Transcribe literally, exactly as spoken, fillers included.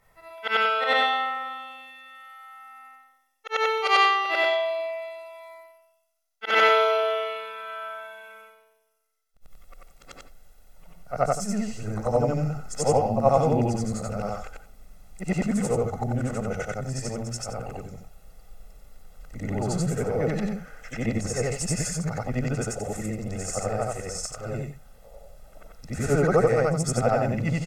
Herzlich willkommen zur Paarlosungsandacht. Ich bin für eure Kommune von der Stadtmission Saarbrücken. Die Losung für heute steht im sechzigsten Kapitel des Propheten Jesaja, Vers drei. Die Völker werden zu einem Ich